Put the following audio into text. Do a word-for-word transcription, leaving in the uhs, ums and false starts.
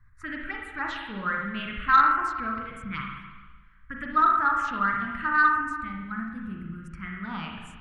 So the prince rushed forward and made a powerful stroke at its neck, but the blow fell short and cut off instead one of the Gigaboos' ten legs.